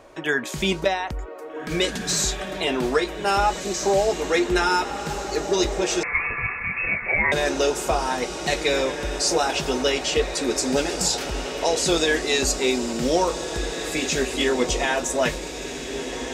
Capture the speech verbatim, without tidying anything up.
Standard feedback, mix, and rate knob control. The rate knob, it really pushes and lo-fi echo slash delay chip to its limits. Also, there is a warp feature here which adds like